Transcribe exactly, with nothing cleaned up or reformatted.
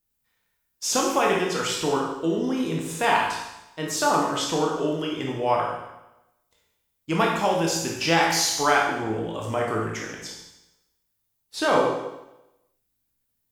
Some vitamins are stored only in fat, and some are stored only in water. You might call this the Jack Sprat rule of micronutrients. So,